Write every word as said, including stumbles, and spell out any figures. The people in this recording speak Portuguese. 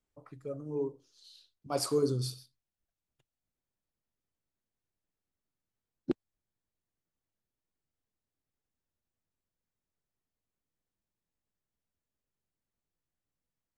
aplicando mais coisas.